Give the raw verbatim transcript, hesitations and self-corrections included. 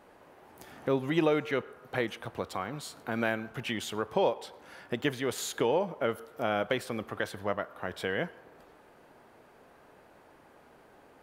It'll reload your page a couple of times and then produce a report. It gives you a score of, uh, based on the progressive web app criteria.